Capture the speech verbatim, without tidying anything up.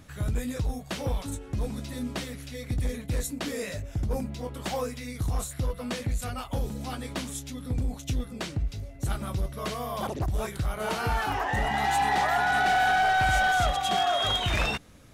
Миний өгөхөс өнгөт эмдэлхийг дэргэсэн бэ. Өнгө бодор хоёрыг хослоод мэрэг санаа ухааныг үсчүүлэн мөхчүүлэн санаа бодлороо хоёр гараа